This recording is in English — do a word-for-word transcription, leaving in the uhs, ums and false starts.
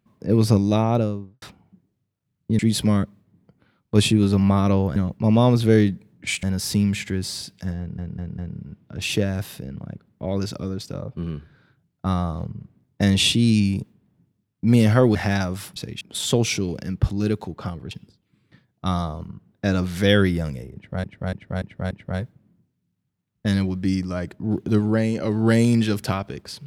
it was a lot of, you know, street smart, but she was a model. You know, my mom was very and a seamstress and and, and, and a chef and like all this other stuff. Mm-hmm. Um, and she, me and her would have say social and political conversations um, at a very young age, right, right, right, right, right. And it would be like r- the range, a range of topics.